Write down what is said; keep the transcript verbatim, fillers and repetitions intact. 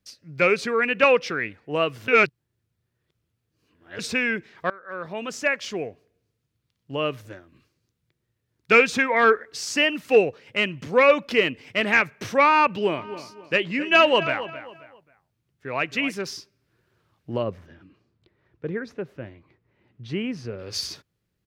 those who are in adultery, love them. Those who are, are homosexual, love them. Those who are sinful and broken and have problems that you know about, if you're like Jesus, love them. But here's the thing. Jesus